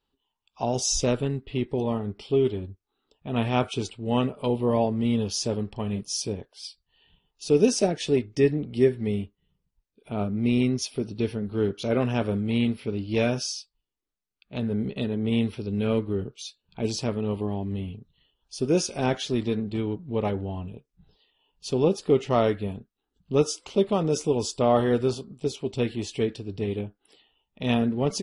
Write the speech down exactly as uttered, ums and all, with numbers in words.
all seven people are included, and I have just one overall mean of seven point eight six. So this actually didn't give me uh, means for the different groups. I don't have a mean for the yes and, the, and a mean for the no groups. I just have an overall mean. So this actually didn't do what I wanted. So let's go try again. Let's click on this little star here. This, this will take you straight to the data. And once